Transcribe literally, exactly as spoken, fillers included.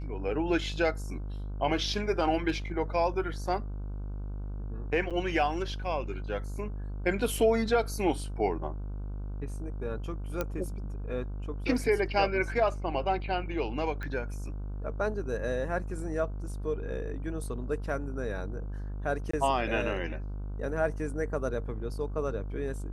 kilolara ulaşacaksın. Ama şimdiden on beş kilo kaldırırsan hem onu yanlış kaldıracaksın hem de soğuyacaksın o spordan. Kesinlikle, yani çok güzel tespit. Evet, çok güzel. Kimseyle tespit kendini yapmışsın. Kıyaslamadan kendi yoluna bakacaksın. Ya bence de e, herkesin yaptığı spor e, günün sonunda kendine yani. Herkes Aynen e, öyle. Yani herkes ne kadar yapabiliyorsa o kadar yapıyor. Yani